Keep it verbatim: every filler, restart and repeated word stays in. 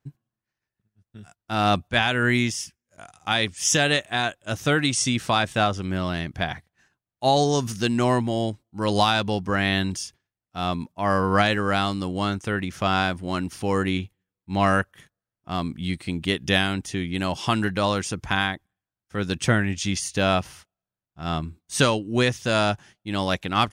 Uh, batteries, I've set it at a thirty C five thousand milliamp pack. All of the normal, reliable brands um, are right around the one thirty-five, one forty mark. Um, you can get down to, you know, one hundred dollars a pack for the Turnigy stuff. Um, so with, uh, you know, like an